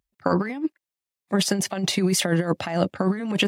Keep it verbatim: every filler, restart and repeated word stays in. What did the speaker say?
program. Or since Fund two, we started our pilot program, which